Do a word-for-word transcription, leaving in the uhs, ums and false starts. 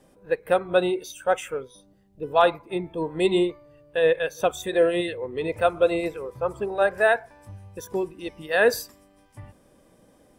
the company structures divided into many uh, subsidiaries or many companies or something like that is called E P S.